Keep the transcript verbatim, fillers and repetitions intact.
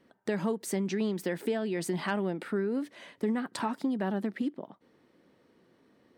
their hopes and dreams, their failures, and how to improve, they're not talking about other people.